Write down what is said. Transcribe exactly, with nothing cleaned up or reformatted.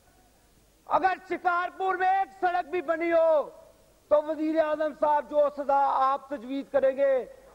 अगर शिकारपुर में एक सड़क भी बनी हो तो वजीर आजम साहब जो सजा आप तजवीज करेंगे